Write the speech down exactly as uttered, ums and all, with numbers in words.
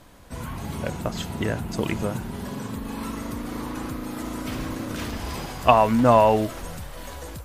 That's, yeah, totally fair. Oh no.